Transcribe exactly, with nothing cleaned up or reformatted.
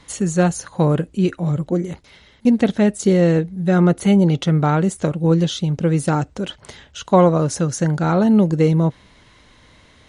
Zas, hor i orgulje. Ginter Fec je veoma cenjeni čembalista, orguljaš i improvizator. Školovao se u Saint Gallenu, gde je imao